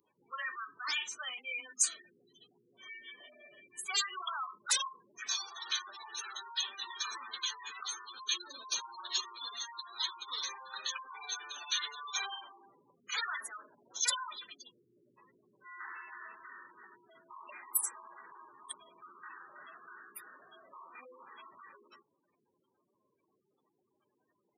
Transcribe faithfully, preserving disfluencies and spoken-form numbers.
whatever that thing is. Samuel! Come on, Zoe. Show me what you can do.